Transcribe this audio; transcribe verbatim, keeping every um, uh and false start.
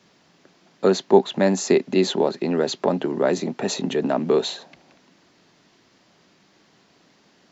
A spokesman said this was in response to rising passenger numbers.